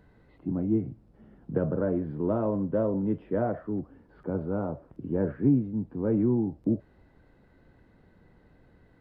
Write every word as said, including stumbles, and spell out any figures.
моей. Добра и зла он дал мне чашу, сказав, я жизнь твою у